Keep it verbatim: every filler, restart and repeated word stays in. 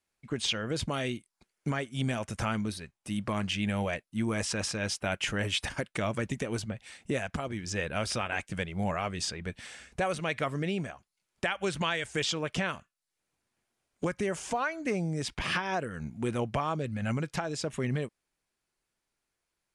Secret Service. My my email at the time was at dbongino at u s s s dot treasury dot gov. I think that was my, yeah, probably was it. I was not active anymore, obviously, but that was my government email. That was my official account. What they're finding, this pattern with Obama admin, I'm going to tie this up for you in a minute.